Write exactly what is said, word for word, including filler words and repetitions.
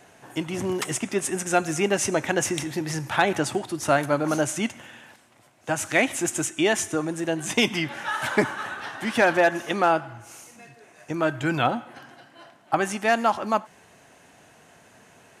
in diesen, es gibt jetzt insgesamt, Sie sehen das hier, man kann das hier, ein bisschen peinlich, das hoch zu zeigen, weil wenn man das sieht, das rechts ist das erste und wenn Sie dann sehen, die Bücher werden immer, immer dünner, aber sie werden auch immer